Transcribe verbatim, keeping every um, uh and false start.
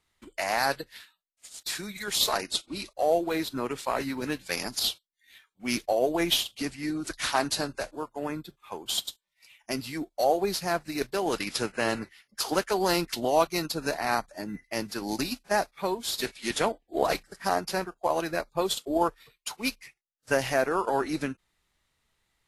add to your sites, we always notify you in advance. We always give you the content that we're going to post, and you always have the ability to then click a link, log into the app, and, and delete that post if you don't like the content or quality of that post, or tweak the header, or even